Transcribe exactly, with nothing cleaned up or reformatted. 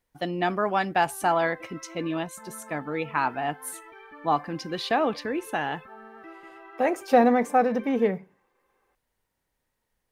the number one bestseller, Continuous Discovery Habits. Welcome to the show, Teresa. Thanks, Jen. I'm excited to be here.